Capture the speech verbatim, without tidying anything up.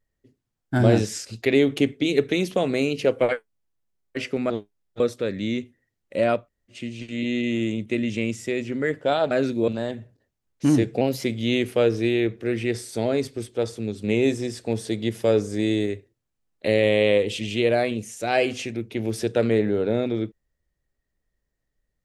Aham. Mas creio que pi- principalmente a parte que eu mais gosto ali é a parte de inteligência de mercado, mais gosto, né? Você Hum. conseguir fazer projeções para os próximos meses, conseguir fazer, é, gerar insight do que você está melhorando,